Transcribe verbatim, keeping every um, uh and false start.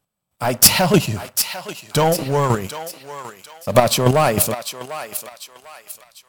I tell you, I tell you, don't worry, don't worry about your life, about your life, about your life, about your life.